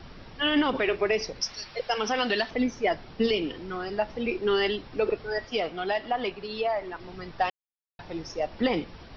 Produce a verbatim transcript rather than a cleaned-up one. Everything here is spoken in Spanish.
No, no, no, pero por eso, estamos hablando de la felicidad plena, no de la feli no de lo que tú decías, no la, la alegría, la momentánea, la felicidad plena.